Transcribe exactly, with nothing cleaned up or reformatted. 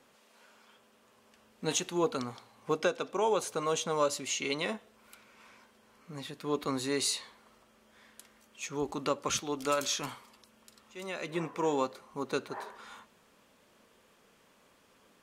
Значит, вот оно. Вот это провод станочного освещения. Значит, вот он здесь. Чего, куда пошло дальше. Один провод, вот этот.